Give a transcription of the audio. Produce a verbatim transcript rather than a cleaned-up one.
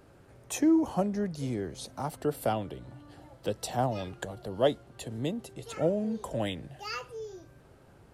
Two hundred years after founding, the town got the right to mint its own coin.